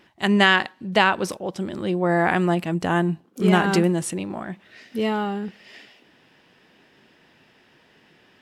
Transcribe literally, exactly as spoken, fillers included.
And that, that was ultimately where I'm like, I'm done. I'm yeah. not doing this anymore. Yeah.